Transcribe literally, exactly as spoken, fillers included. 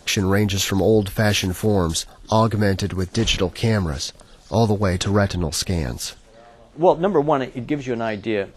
ranges from old-fashioned forms, augmented with digital cameras, all the way to retinal scans. Well, number one, it gives you an idea